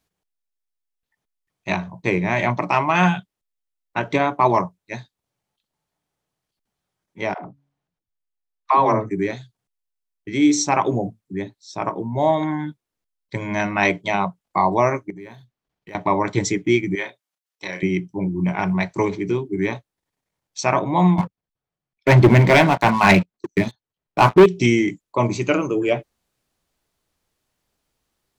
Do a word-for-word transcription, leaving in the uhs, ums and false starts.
Ya, oke okay, ya. Yang pertama ada power ya. Ya. Power gitu ya. Jadi secara umum gitu ya, secara umum dengan naiknya power gitu ya, ya power density gitu ya, dari penggunaan microwave itu gitu ya. Secara umum rendemen kalian akan naik gitu ya. Tapi di kondisi tertentu ya.